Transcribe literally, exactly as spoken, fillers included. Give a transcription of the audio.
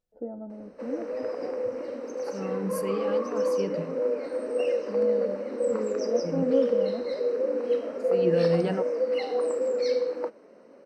estudiando medicina? Son seis años a siete. Mm, ya es el último, ¿no? Sí, donde ella no